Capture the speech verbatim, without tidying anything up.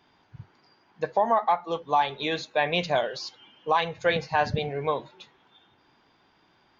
The former up-loop line used by Midhurst line trains has been removed.